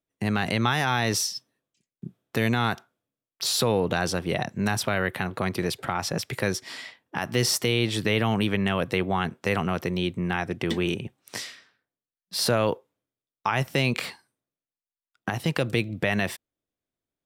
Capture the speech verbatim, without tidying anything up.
in my in my eyes, they're not sold as of yet, and that's why we're kind of going through this process, because at this stage they don't even know what they want, they don't know what they need, and neither do we. So I think I think a big benefit